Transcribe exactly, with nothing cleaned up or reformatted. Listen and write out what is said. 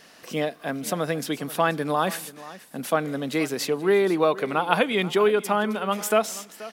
looking at um, some of the things we can find in life and finding them in Jesus, you're really welcome. And I, I hope you enjoy your time amongst us.